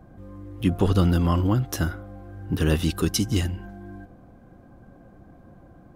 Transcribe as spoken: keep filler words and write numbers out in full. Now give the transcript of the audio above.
du bourdonnement lointain de la vie quotidienne.